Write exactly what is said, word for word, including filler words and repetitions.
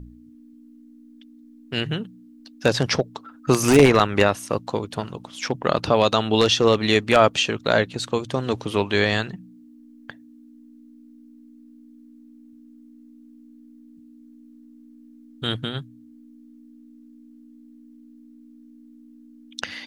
Hı hı. Zaten çok hızlı yayılan bir hastalık covid on dokuz. Çok rahat havadan bulaşılabiliyor. Bir hapşırıkla herkes covid on dokuz oluyor yani. Hı hı.